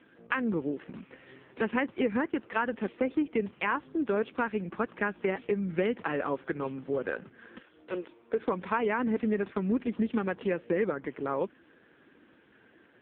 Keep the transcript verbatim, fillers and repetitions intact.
angerufen. Das heißt, ihr hört jetzt gerade tatsächlich den ersten deutschsprachigen Podcast, der im Weltall aufgenommen wurde. Und bis vor ein paar Jahren hätte mir das vermutlich nicht mal Matthias selber geglaubt.